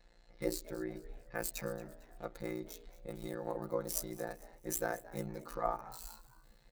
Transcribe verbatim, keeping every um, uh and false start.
History has turned a page, and here what we're going to see that is that in the cross,